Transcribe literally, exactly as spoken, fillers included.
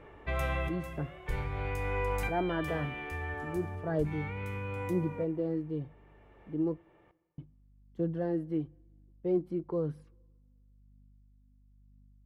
Easter, Ramadan, Good Friday, Independence Day, Democracy, Children's Day, Pentecost.